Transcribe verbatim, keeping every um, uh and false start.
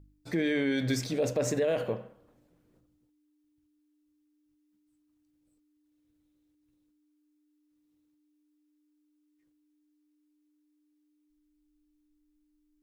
que de ce qui va se passer derrière, quoi.